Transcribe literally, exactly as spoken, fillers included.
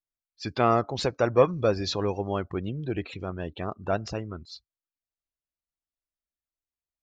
C'est un concept album basé sur le roman éponyme de l'écrivain américain Dan Simmons.